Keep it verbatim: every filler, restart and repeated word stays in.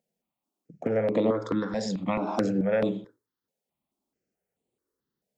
كل ما أكلمك تقول لي حاسس بملل حاسس بملل.